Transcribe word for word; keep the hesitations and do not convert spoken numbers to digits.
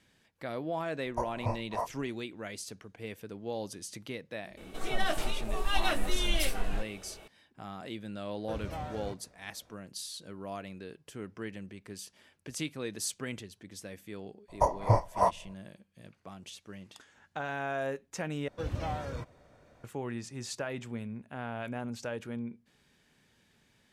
go, why are they riding need a three-week race to prepare for the Worlds? It's to get that competition, that fitness in the legs. Uh, even though a lot of Worlds aspirants are riding the Tour of Britain, because particularly the sprinters, because they feel it will finish in a, a bunch sprint. Uh, Tony, before his, his stage win, uh, mountain stage win,